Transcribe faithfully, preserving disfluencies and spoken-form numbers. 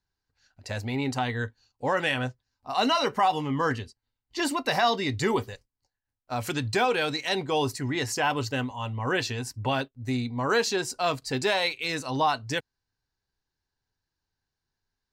a Tasmanian tiger, or a mammoth, uh, another problem emerges. Just what the hell do you do with it? Uh, for the dodo, the end goal is to reestablish them on Mauritius, but the Mauritius of today is a lot different.